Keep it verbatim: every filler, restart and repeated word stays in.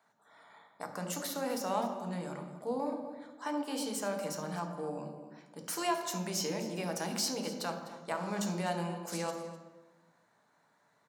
약간 축소해서 문을 열었고 환기시설 개선하고 투약 준비실, 이게 가장 핵심이겠죠. 약물 준비하는 구역